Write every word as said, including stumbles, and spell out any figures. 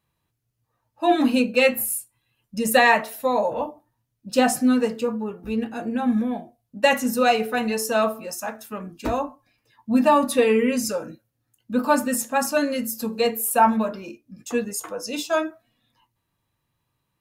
whom he gets desired for, just know the job will be no more. That is why you find yourself, you're sacked from job without a reason, because this person needs to get somebody to this position.